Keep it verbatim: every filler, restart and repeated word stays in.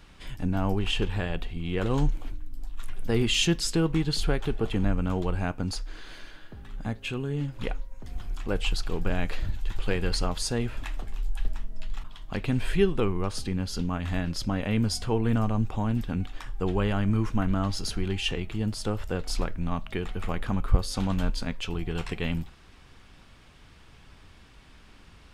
And now we should head yellow. They should still be distracted, but you never know what happens. Actually, yeah. Let's just go back to play this off safe. I can feel the rustiness in my hands. My aim is totally not on point, and the way I move my mouse is really shaky and stuff. That's like not good if I come across someone that's actually good at the game.